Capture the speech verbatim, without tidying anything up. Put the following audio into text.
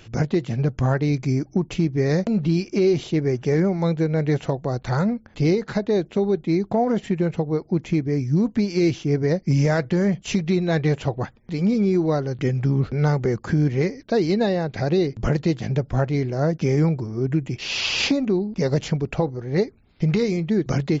Bharatiya Janata Party ki utibe N D A shebe jayo mangdana de sokpa thang de khate soboti Congress student sokpa utibe U P A shebe yadon chikdina de sokpa dingi wala dendu nangbe kure ta inaya thare Bharatiya Janata Party la jayo gu dudi shindu yaga chimbu tobure inde indu Bharatiya